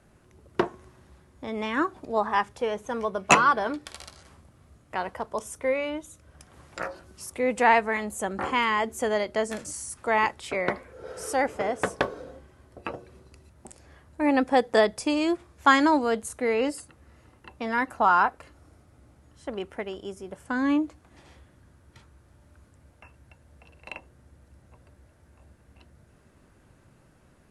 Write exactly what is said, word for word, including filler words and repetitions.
And now we'll have to assemble the bottom. Got a couple screws, screwdriver, and some pads so that it doesn't scratch your surface. We're going to put the two final wood screws in our clock. Should be pretty easy to find.